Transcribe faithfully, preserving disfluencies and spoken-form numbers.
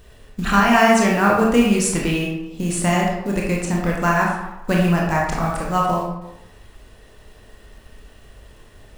My eyes are not what they used to be, he said with a good-tempered laugh when he went back to Arthur Lovell.